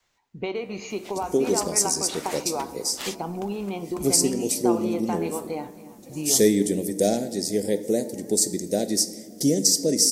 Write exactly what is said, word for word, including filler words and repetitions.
Bere bizikoak dira horrelako espazioak, eta mugimendu feminista horietan egotea. Cheio de novidades e repleto de possibilidades que antes pareciam